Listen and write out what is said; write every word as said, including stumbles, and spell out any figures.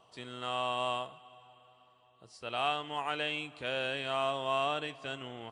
अस्सलामु अलैका या वारिस नूह